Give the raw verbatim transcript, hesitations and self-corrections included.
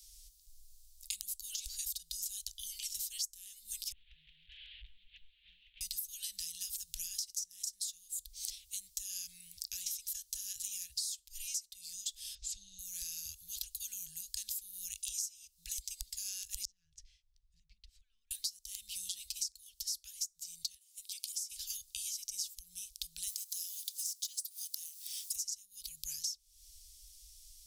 And of course you have to do that only the first time when you beautiful, and I love the brush, it's nice and soft, and um, I think that uh, they are super easy to use for uh, watercolor look and for easy blending uh, results. The beautiful orange that I am using is called Spiced Ginger, and you can see how easy it is for me to blend it out with just water. This is a water brush.